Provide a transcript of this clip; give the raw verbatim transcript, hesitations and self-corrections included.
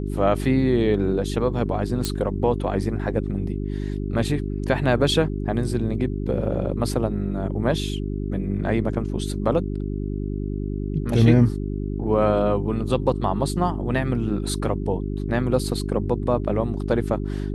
ففي الشباب هيبقوا عايزين سكرابات وعايزين حاجات من دي. ماشي. فاحنا يا باشا هننزل نجيب آه، مثلا قماش من اي مكان في وسط البلد. ماشي. تمام. و... ونظبط مع مصنع ونعمل سكرابات، نعمل لسه سكرابات بقى بألوان مختلفة،